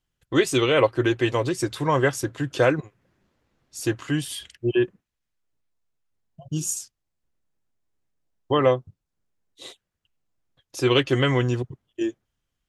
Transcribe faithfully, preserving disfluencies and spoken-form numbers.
Oui, c'est vrai, alors que les pays nordiques, c'est tout l'inverse, c'est plus calme, c'est plus les dix. Voilà. C'est vrai que même au niveau